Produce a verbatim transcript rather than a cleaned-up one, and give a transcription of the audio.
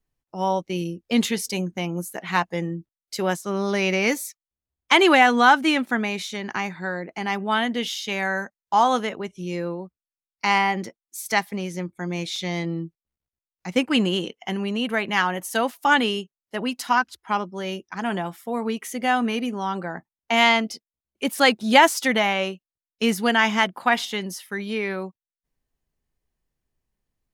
all the interesting things that happen to us ladies. Anyway, I love the information I heard, and I wanted to share all of it with you. And Stephanie's information, I think we need, and we need right now. And it's so funny that we talked probably, I don't know, four weeks ago, maybe longer. And it's like yesterday is when I had questions for you.